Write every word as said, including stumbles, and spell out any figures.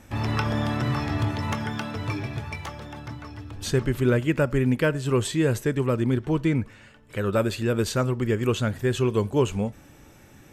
Σε επιφυλακή τα πυρηνικά της Ρωσίας, θέτει ο Βλαντιμίρ Πούτιν. Εκατοντάδες χιλιάδες άνθρωποι διαδήλωσαν χθες σε όλο τον κόσμο.